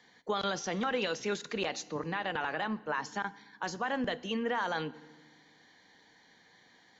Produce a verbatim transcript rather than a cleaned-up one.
Quan la senyora i els seus criats tornaren a la gran plaça, es varen detindre a l'entrada.